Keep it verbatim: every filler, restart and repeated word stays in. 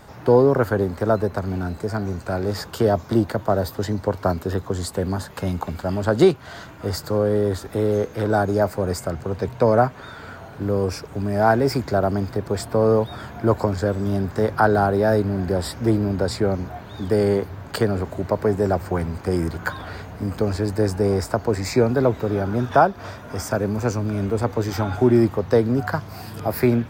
todo referente a las determinantes ambientales que aplica para estos importantes ecosistemas que encontramos allí. Esto es eh, el área forestal protectora, los humedales y claramente pues todo lo concerniente al área de inundación, de, inundación de, que nos ocupa pues de la fuente hídrica. Entonces, desde esta posición de la autoridad ambiental estaremos asumiendo esa posición jurídico-técnica a fin